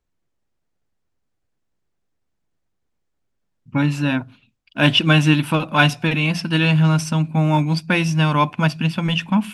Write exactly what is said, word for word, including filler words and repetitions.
Pois é. É, ti- mas ele fa- a experiência dele é em relação com alguns países na Europa, mas principalmente com a